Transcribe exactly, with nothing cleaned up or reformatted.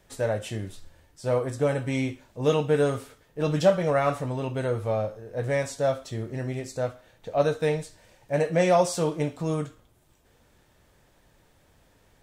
that I choose. So it's going to be a little bit of, it'll be jumping around from a little bit of uh, advanced stuff to intermediate stuff to other things. And it may also include